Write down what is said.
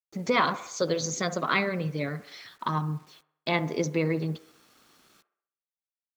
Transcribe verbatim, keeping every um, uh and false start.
to death. So there's a sense of irony there, um, and is buried in